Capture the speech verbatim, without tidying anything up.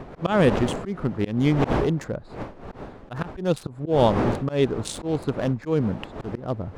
Marriage is frequently a union of interest. The happiness of one is made a source of enjoyment to the other.